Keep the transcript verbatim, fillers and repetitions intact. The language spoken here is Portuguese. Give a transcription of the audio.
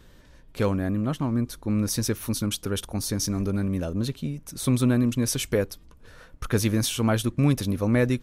que é unânime. Nós normalmente, como na ciência, funcionamos através de consenso e não de unanimidade, mas aqui somos unânimes nesse aspecto, porque as evidências são mais do que muitas, a nível médico,